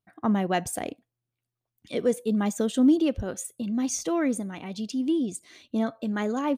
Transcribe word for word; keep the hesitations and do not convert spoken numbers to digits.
on my website. It was in my social media posts, in my stories, in my I G T Vs, you know, in my live